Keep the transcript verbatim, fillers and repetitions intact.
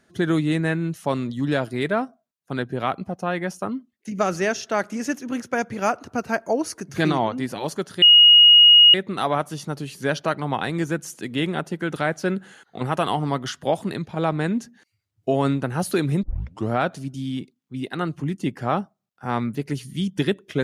Plädoyer nennen von Julia Reda von der Piratenpartei gestern. Die war sehr stark. Die ist jetzt übrigens bei der Piratenpartei ausgetreten. Genau, die ist ausgetreten, aber hat sich natürlich sehr stark nochmal eingesetzt gegen Artikel dreizehn und hat dann auch nochmal gesprochen im Parlament. Und dann hast du im Hintergrund gehört, wie die, wie die anderen Politiker ähm, wirklich wie Drittklässler